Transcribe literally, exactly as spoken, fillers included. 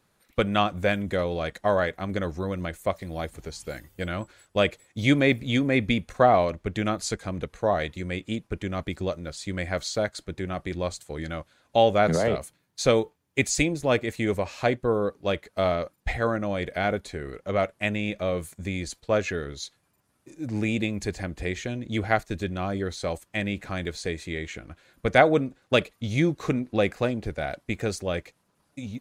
but not then go like, all right, I'm gonna ruin my fucking life with this thing, you know? Like, you may you may be proud, but do not succumb to pride. You may eat, but do not be gluttonous. You may have sex, but do not be lustful, you know? All that right. stuff. So it seems like if you have a hyper, like, uh, paranoid attitude about any of these pleasures leading to temptation, you have to deny yourself any kind of satiation. But that wouldn't, like, you couldn't lay claim to that because, like,